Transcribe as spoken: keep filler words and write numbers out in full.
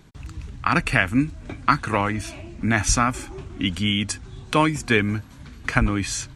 Ar y cefn ac roedd, nesaf, i gyd, doedd dim cynnwys